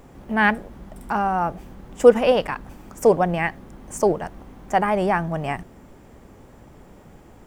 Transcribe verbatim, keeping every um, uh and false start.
นัดชุดพระเอกอะสูตรวันนี้สูตรอะจะได้หรือยังวันนี้